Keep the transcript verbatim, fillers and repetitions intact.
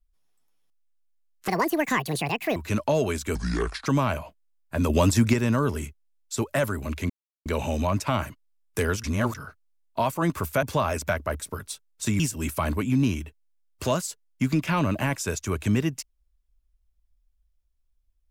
For the ones who work hard to ensure their crew can always go the extra mile, and the ones who get in early so everyone can go home on time, there's Grainger, offering perfect supplies backed by experts, so you easily find what you need. Plus, you can count on access to a committed team